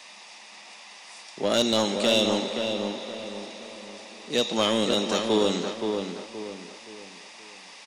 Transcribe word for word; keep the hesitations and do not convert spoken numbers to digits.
وأنهم كانوا يطمعون أن تكون